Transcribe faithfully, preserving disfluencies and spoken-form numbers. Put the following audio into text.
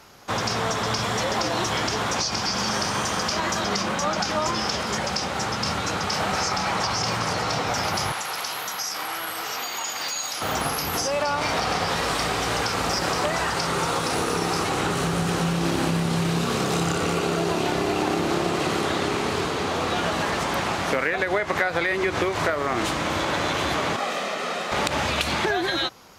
Sonríele, güey, porque va a salir en YouTube, cabrón.